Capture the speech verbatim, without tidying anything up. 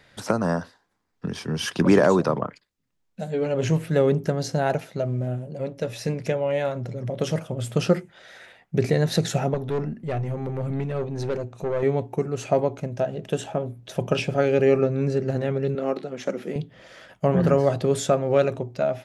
سنة يعني، مش مش كبيرة اتناشر قوي سنة. طبعا. ايوه انا بشوف لو انت مثلا عارف، لما لو انت في سن كام معين عند ال اربعتاشر خمستاشر، بتلاقي نفسك صحابك دول يعني هم مهمين قوي بالنسبه لك. هو يومك كله صحابك، انت بتصحى ما بتفكرش في حاجه غير يلا ننزل، اللي هنعمل ايه النهارده، مش عارف ايه. اول ما مم. تروح تبص على موبايلك وبتاع.